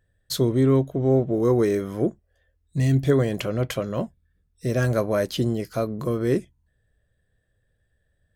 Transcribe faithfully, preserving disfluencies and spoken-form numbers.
Suubira okuba obuweweevu n'empewo entonotono era nga bwa kinnyika Ggobe